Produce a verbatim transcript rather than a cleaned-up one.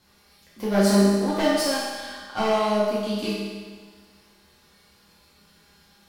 Det var altså en uddannelse, og det gik i